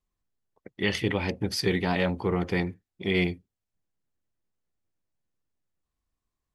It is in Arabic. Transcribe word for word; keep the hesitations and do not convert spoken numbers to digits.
يا اخي الواحد نفسه يرجع ايام كورونا تاني. ايه؟